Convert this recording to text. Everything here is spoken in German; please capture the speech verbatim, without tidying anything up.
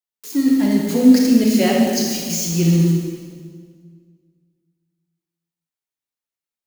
einen Punkt in der Ferne zu fixieren.